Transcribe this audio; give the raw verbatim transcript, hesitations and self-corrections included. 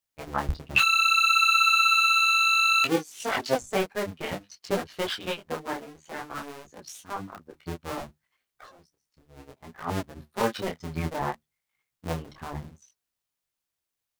in my community. It is such a sacred gift to officiate the wedding ceremonies of some of the people closest to me, and I have been fortunate to do that many times.